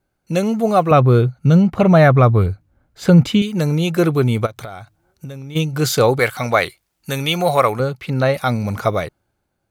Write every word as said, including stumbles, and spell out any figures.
नों बुङाब्लाबो नों फोरमायाब्लाबो सोंथि नोंनि गोर्बोनि बाथ्रा नोंनि गोसोआव बेरखांबाय नोंनि महरावनो फिन्नाय आं मोनखाबाय